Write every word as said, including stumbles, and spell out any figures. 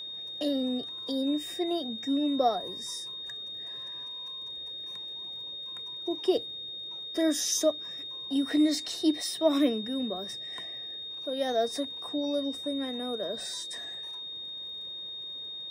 and infinite Goombas. Okay, there's so, you can just keep spawning Goombas. So yeah, that's a cool little thing I noticed.